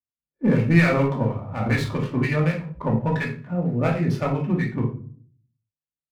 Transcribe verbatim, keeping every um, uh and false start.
Erdi Aroko harrizko zubi honek konpoketa ugari ezagutu ditu.